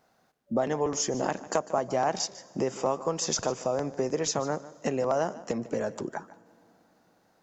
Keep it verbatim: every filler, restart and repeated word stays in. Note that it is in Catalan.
Van evolucionar cap a llars de foc on s'escalfaven pedres a una elevada temperatura.